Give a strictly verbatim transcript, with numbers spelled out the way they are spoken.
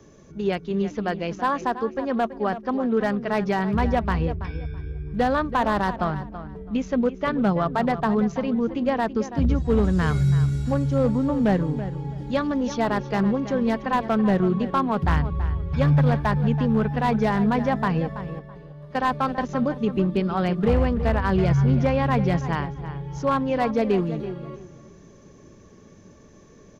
diyakini sebagai salah satu penyebab kuat kemunduran kerajaan Majapahit. Dalam Pararaton, disebutkan bahwa pada tahun seribu tiga ratus tujuh puluh enam, muncul gunung baru, yang mengisyaratkan munculnya keraton baru di Pamotan, yang terletak di timur kerajaan Majapahit. Keraton tersebut dipimpin oleh Brewengker alias Wijaya Rajasa, suami Raja Dewi.